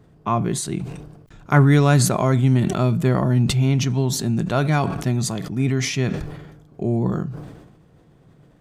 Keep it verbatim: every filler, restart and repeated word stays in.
obviously. I realize the argument of there are intangibles in the dugout, things like leadership or